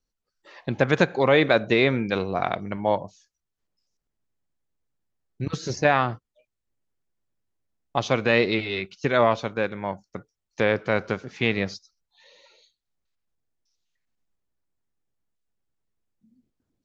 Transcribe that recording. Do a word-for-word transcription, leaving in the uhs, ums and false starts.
انت بيتك قريب قد ايه من ال... من الموقف؟ نص ساعة؟ عشر دقايق إيه؟ كتير قوي عشر دقايق للموقف. طب ت- ت- ت- فين يا اسطى؟